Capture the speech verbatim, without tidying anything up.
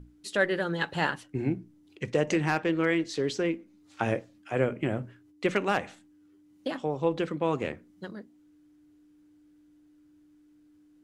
started on that path. Mm-hmm. If that didn't happen, Lorraine, seriously, I, I don't, you know, different life. Yeah. Whole, whole different ballgame.